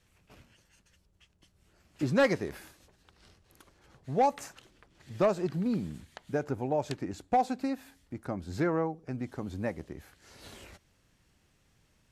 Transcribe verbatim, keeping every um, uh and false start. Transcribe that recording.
is negative. What does it mean that the velocity is positive, becomes zero, and becomes negative?